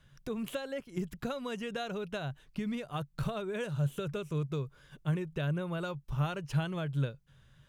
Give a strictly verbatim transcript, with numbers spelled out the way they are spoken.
तुमचा लेख इतका मजेदार होता की मी अख्खा वेळ हसतच होतो आणि त्यानं मला फार छान वाटलं.